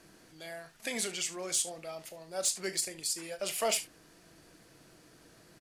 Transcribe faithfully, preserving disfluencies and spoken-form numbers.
there. Things are just really slowing down for him. That's the biggest thing you see. As a freshman,